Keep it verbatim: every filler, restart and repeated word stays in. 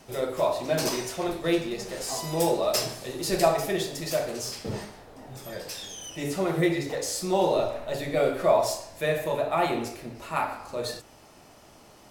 go across. Remember, the atomic radius gets smaller. So Gabby, finish in two seconds. Okay. The atomic radius gets smaller as you go across, therefore the ions can pack closer.